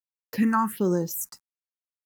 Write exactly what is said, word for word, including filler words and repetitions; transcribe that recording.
Caenophilist